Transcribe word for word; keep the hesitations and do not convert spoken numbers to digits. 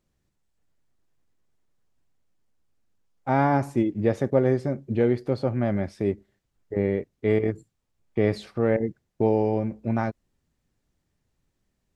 Ah, sí, ya sé cuáles dicen. Yo he visto esos memes, sí. Que es, que es Shrek con una.